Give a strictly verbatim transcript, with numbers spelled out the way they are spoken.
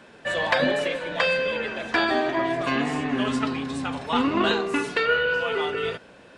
So I would say if you want to really get that traction, notice how we just have a lot less.